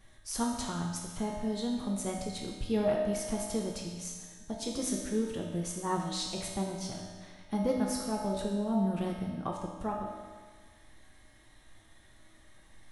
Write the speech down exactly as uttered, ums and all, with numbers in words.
Sometimes the fair Persian consented to appear at these festivities, but she disapproved of this lavish expenditure, and did not scruple to warn Noureddin of the problem.